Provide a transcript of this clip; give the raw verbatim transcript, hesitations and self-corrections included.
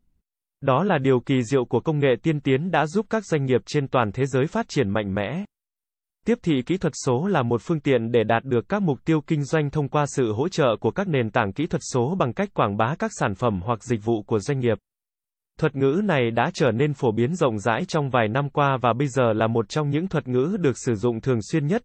Đó là điều kỳ diệu của công nghệ tiên tiến đã giúp các doanh nghiệp trên toàn thế giới phát triển mạnh mẽ. Tiếp thị kỹ thuật số là một phương tiện để đạt được các mục tiêu kinh doanh thông qua sự hỗ trợ của các nền tảng kỹ thuật số bằng cách quảng bá các sản phẩm hoặc dịch vụ của doanh nghiệp. Thuật ngữ này đã trở nên phổ biến rộng rãi trong vài năm qua và bây giờ là một trong những thuật ngữ được sử dụng thường xuyên nhất,